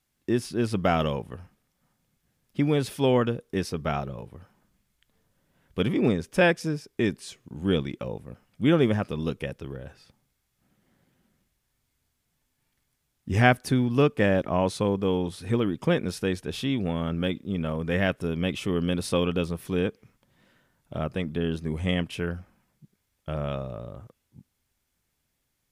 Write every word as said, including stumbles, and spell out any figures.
it's it's about over. He wins Florida, it's about over. But if he wins Texas, it's really over. We don't even have to look at the rest. You have to look at also those Hillary Clinton states that she won. Make you know they have to make sure Minnesota doesn't flip. Uh, I think there's New Hampshire, uh,